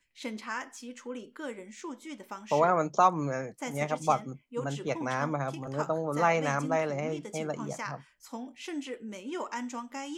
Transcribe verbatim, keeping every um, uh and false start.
审查及处理个人数据的方式。在此之前，有指控称 TikTok 在未经同意的情况下，从甚至没有安装该页